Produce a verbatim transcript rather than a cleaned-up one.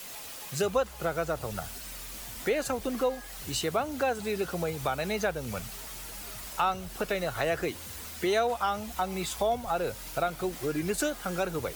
जोबोद रागा जाथावना। बे सावथुनखौ इसेबां गाज्रि रोखोमै बानायनाय जादोंमोन। आं फोथायनो हायाखै बेयाव आं आंनि सम आरो रांखौ ओरैनोसो थांगारहोबाय।